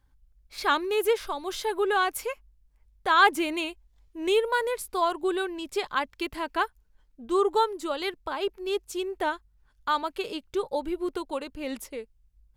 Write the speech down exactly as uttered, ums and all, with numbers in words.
সামনে যে সমস্যাগুলো আছে তা জেনে নির্মাণের স্তরগুলোর নীচে আটকে থাকা দুর্গম জলের পাইপ নিয়ে চিন্তা আমাকে একটু অভিভূত করে ফেলছে।